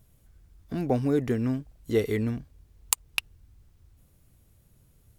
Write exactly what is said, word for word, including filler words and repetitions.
Mbɔ ho aduonu yɛ enum.